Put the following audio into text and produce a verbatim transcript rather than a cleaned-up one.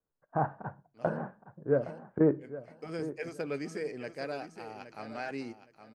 ¿no? Yeah, sí, Entonces, eso se lo dice en la cara a, a Mari